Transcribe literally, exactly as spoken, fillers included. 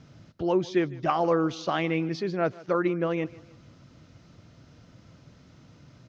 explosive dollar signing. This isn't a thirty million